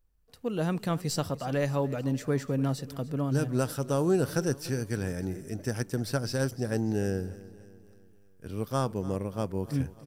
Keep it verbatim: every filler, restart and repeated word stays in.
ولا هم كان في سخط عليها وبعدين شوي شوي الناس يتقبلونها؟ لا بلا خطاوين أخذت شكلها يعني. أنت حتى مساء سألتني عن الرقابة وما الرقابة وقتها.